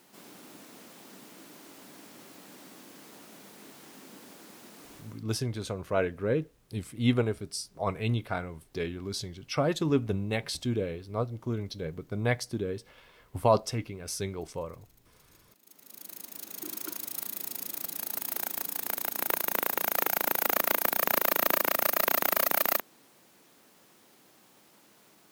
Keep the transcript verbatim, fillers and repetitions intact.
Listening to this on Friday, great. If even if it's on any kind of day you're listening to, try to live the next two days, not including today, but the next two days without taking a single photo.